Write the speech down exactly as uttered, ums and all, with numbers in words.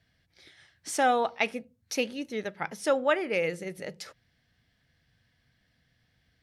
So I could take you through the process. So what it is, it's a